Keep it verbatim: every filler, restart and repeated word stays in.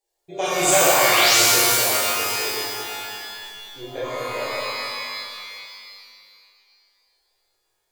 Empatizar.